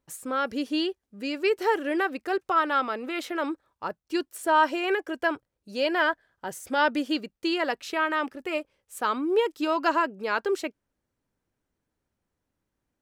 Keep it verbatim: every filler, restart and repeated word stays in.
अस्माभिः विविधऋणविकल्पानाम् अन्वेषणम् अत्युत्साहेन कृतम्, येन अस्माभिः वित्तीयलक्ष्याणां कृते सम्यक् योगः ज्ञातुं शक्यः।